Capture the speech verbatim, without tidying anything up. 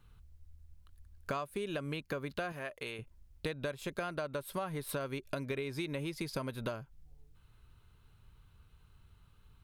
ਕਾਫੀ ਲੰਮੀ ਕਵਿਤਾ ਹੈ ਇਹ, ਤੇ ਦਰਸ਼ਕਾਂ ਦਾ ਦਸਵਾਂ ਹਿੱਸਾ ਵੀ ਅੰਗਰੇਜ਼ੀ ਨਹੀਂ ਸੀ ਸਮਝਦਾ.